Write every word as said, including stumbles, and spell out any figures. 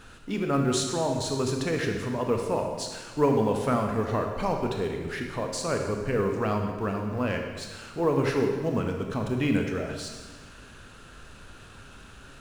Even under strong solicitation from other thoughts, Romola found her heart palpitating if she caught sight of a pair of round brown legs, or of a short woman in the contadina dress.